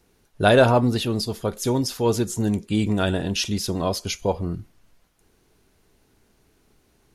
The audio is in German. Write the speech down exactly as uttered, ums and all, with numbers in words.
Leider haben sich unsere Fraktionsvorsitzenden gegen eine Entschließung ausgesprochen.